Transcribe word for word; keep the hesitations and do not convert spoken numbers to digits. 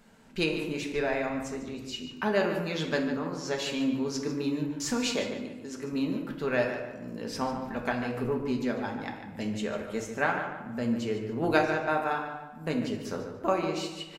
pięknie śpiewające dzieci, ale również będą z zasięgu z gmin sąsiednich, z gmin, które są w lokalnej grupie działania. Będzie orkiestra, będzie długa zabawa, będzie co pojeść.